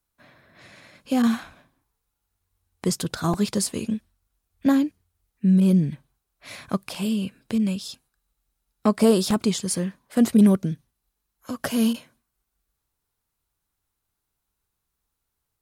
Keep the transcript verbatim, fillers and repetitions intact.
Ja. Bist du traurig deswegen? Nein? Min. Okay, bin ich. Okay, ich hab die Schlüssel. Fünf Minuten. Okay.